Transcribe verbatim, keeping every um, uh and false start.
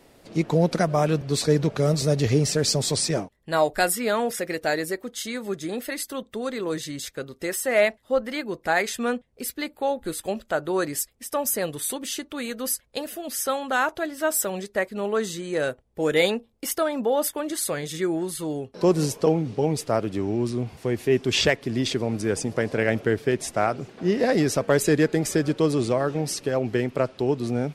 e com o trabalho dos reeducandos, né, de reinserção social. Na ocasião, o secretário executivo de Infraestrutura e Logística do T C E, Rodrigo Teichmann, explicou que os computadores estão sendo substituídos em função da atualização de tecnologia. Porém, estão em boas condições de uso. Todos estão em bom estado de uso. Foi feito o checklist, vamos dizer assim, para entregar em perfeito estado. E é isso, a parceria tem que ser de todos os órgãos, que é um bem para todos, né?